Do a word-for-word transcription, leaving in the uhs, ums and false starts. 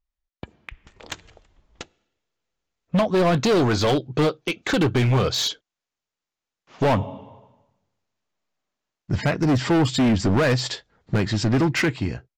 Not the ideal result, but it could have been worse. one. The fact that he's forced to use the rest makes this a little trickier.